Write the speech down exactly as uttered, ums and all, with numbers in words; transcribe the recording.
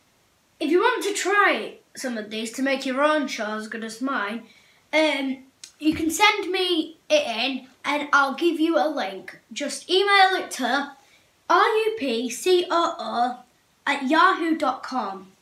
If you want to try some of these to make your own show as good as mine, um, you can send me it in and I'll give you a link. Just email it to R U P C O O at yahoo dot com.